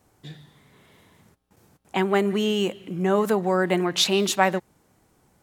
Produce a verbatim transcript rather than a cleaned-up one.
And when we know the word and we're changed by the